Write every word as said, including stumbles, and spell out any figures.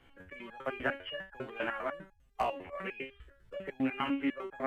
de fins a paisatge que ordenaven els reis. De fer una anàlisi del